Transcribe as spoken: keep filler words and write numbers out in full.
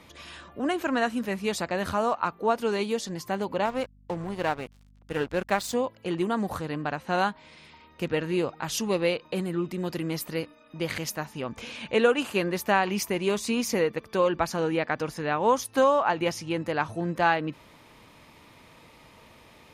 Una enfermedad infecciosa que ha dejado a cuatro de ellos en estado grave o muy grave. Pero el peor caso, el de una mujer embarazada que perdió a su bebé en el último trimestre de gestación. El origen de esta listeriosis se detectó el pasado día catorce de agosto. Al día siguiente la Junta emitió